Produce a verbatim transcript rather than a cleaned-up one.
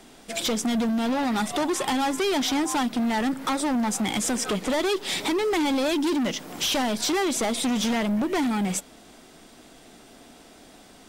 küçəsinə dönməli olan avtobus ərazidə yaşayan sakinlərin az olmasına əsas gətirərək həmin məhəlləyə girmir. Şikayətçilər isə sürücülərin bu bəhanəsi